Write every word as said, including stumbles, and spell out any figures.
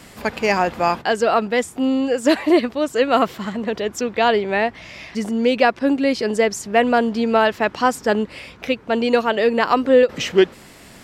Verkehr halt war. Also am besten soll der Bus immer fahren und der Zug gar nicht mehr. Die sind mega pünktlich und selbst wenn man die mal verpasst, dann kriegt man die noch an irgendeiner Ampel. Ich würde